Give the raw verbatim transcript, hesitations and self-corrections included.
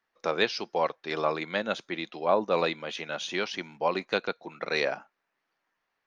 vertader suport i l'aliment espiritual de la imaginació simbòlica que conrea.